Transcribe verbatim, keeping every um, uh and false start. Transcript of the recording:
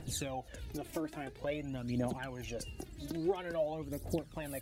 So the first time I played in them, you know, I was just running all over the court playing like